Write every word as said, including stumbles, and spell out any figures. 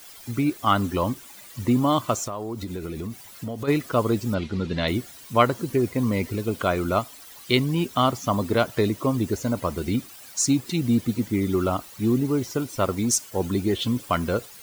B Anglong, Dima Hasao ജില്ലകളിലും mobile coverage നൽകുന്നതിനായി വടക്ക് കിഴക്കൻ മേഖലകൾക്കായുള്ള എൻ ഇ ആർ സമഗ്ര ടെലികോം വികസന പദ്ധതി സി ടി ഡി പിക്ക് കീഴിലുള്ള യൂണിവേഴ്സൽ സർവീസ് ഒബ്ലിഗേഷൻ ഫണ്ട്